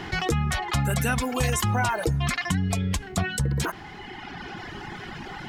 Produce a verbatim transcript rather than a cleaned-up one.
The devil wears Prada.